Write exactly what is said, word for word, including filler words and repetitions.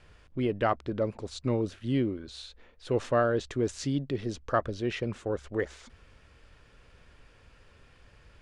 We adopted Uncle Snow's views, so far as to accede to his proposition forthwith.